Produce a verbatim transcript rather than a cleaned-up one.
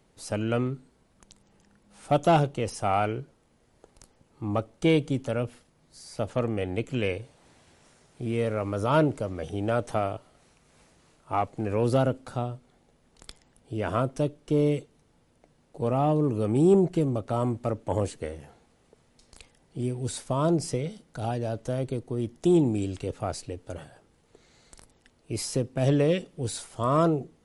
वसल्लम फतह के साल मक्के की तरफ सफ़र में निकले। ये रमज़ान का महीना था। आपने रोज़ा रखा, यहाँ तक कि कुराउल गमीम के मकाम पर पहुँच गए। ये उस्फान से कहा जाता है कि कोई तीन मील के फासले पर है। इससे पहले उस्फान